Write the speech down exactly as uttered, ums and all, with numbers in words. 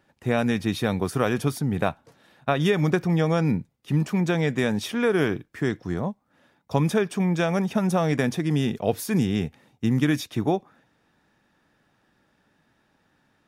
대안을 제시한 것으로 알려졌습니다. 아, 이에 문 대통령은 김 총장에 대한 신뢰를 표했고요. 검찰총장은 현 상황에 대한 책임이 없으니 임기를 지키고